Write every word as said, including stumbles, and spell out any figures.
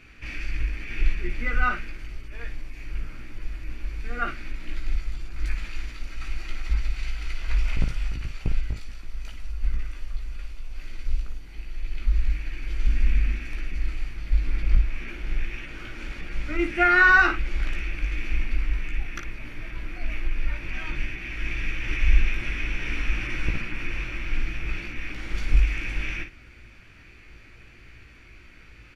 Izquierda. Izquierda. ¡Pista!